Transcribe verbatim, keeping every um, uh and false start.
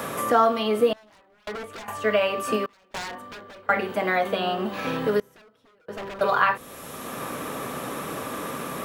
so amazing. I wore this yesterday to my dad's birthday party dinner thing. It was so cute. It was like a little act.